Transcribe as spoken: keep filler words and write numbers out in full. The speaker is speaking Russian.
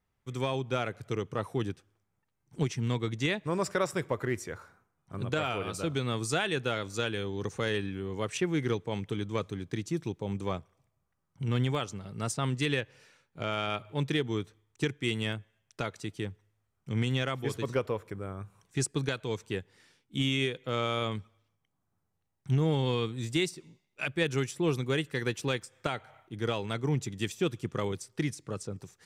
в два удара, которая проходит очень много где. Но на скоростных покрытиях она да, проходит, особенно да. в зале, да, в зале у Рафаэль вообще выиграл, по-моему, то ли два, то ли три титула, по-моему, два. Но неважно. На самом деле э, он требует терпения, тактики, умения работать. Физподготовки, да. Физподготовки. И, э, ну, здесь, опять же, очень сложно говорить, когда человек так играл на грунте, где все-таки проводится тридцать процентов